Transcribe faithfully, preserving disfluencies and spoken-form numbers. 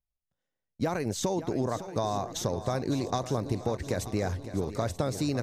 Jarin Soutu-urakkaa Soutain yli Atlantin podcastia julkaistaan siinä